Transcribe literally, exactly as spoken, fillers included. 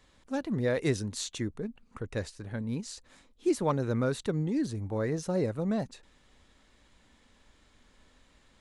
"Vladimir isn't stupid," protested her niece. "He's one of the most amusing boys I ever met."